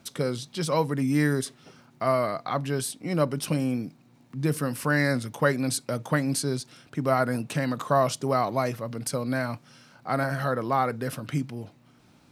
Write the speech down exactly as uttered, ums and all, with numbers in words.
because just over the years, uh, I've just, you know, between different friends, acquaintance, acquaintances, people I done came across throughout life up until now, I done heard a lot of different people